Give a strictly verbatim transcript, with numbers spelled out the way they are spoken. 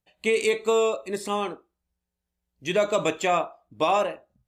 کہ ایک انسان جدا کا بچہ باہر ہے